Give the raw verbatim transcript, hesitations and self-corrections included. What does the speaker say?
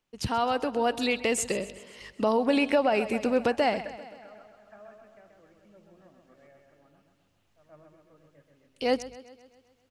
छावा तो बहुत लेटेस्ट है। बाहुबली कब आई थी तुम्हें पता है? यार